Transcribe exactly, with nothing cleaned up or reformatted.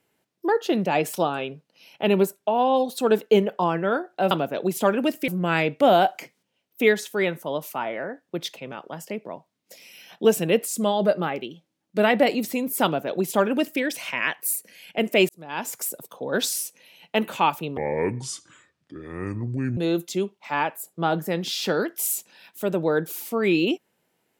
merchandise line. And it was all sort of in honor of some of it. We started with my book, Fierce, Free, and Full of Fire, which came out last April. Listen, it's small but mighty, but I bet you've seen some of it. We started with Fierce hats and face masks, of course, and coffee mugs. Then we moved to hats, mugs, and shirts for the word free.